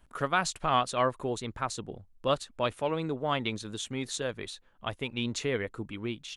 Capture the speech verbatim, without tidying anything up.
Crevassed parts are of course impassable, but by following the windings of the smooth surface, I think the interior could be reached.